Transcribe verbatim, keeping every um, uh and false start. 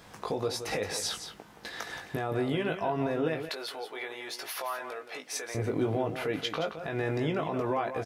call this test. Now the unit on the left is what we're going to use to find the repeat settings that we want for each clip, and then the unit on the right is